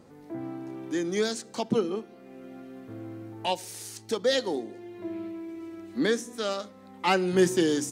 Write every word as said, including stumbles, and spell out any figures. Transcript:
the newest couple of Tobago, Mister and Missus